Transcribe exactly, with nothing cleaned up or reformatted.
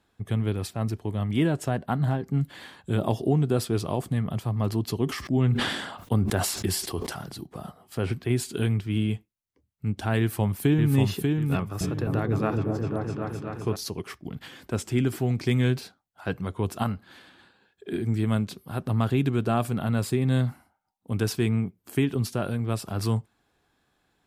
Dann können wir das Fernsehprogramm jederzeit anhalten, äh, auch ohne dass wir es aufnehmen, einfach mal so zurückspulen. Und das ist total super. Verstehst irgendwie einen Teil vom Film nicht. Vom Film, ja, was hat er da gesagt? Was hat er da gesagt? Kurz zurückspulen. Das Telefon klingelt, halten wir kurz an. Irgendjemand hat nochmal Redebedarf in einer Szene und deswegen fehlt uns da irgendwas. Also